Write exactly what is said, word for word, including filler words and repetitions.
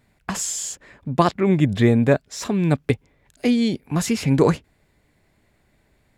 ꯑꯁ! ꯕꯥꯊꯔꯨꯝꯒꯤ ꯗ꯭ꯔꯦꯟꯗ ꯁꯝ ꯅꯞꯄꯦ꯫ ꯑꯩ ꯃꯁꯤ ꯁꯦꯡꯗꯣꯛꯑꯣꯏ꯫